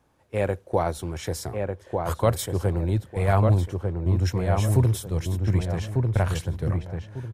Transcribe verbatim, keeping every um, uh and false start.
Era quase uma exceção. Recorde-se que o Reino Unido é há muito um dos maiores fornecedores de turistas para a restante Europa.